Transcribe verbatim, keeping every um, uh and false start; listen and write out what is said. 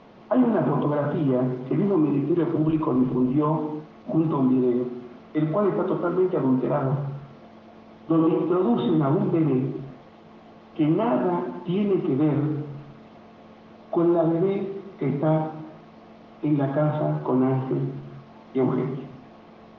Hay una fotografía que el mismo Ministerio Público difundió junto a un video, el cual está totalmente adulterado, donde introducen a un bebé que nada tiene que ver con la bebé que está en la casa con Ángel y Eugenia.